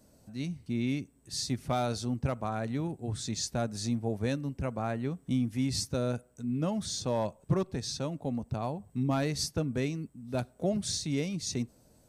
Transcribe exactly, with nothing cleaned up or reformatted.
que se faz um trabalho ou se está desenvolvendo um trabalho em vista não só proteção como tal, mas também da consciência